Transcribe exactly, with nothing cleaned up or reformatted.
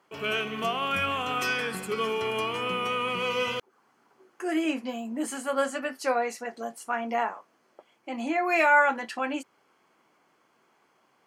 Open my eyes to the world. Good evening. This is Elizabeth Joyce with Let's Find Out. And here we are on the twenty-sixth.